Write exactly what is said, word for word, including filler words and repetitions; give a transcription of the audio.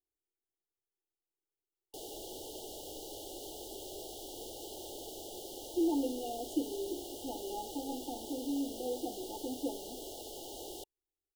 Nhưng mà mình chỉ phải làm trong văn phòng thôi, nhưng đâu cần có công trường.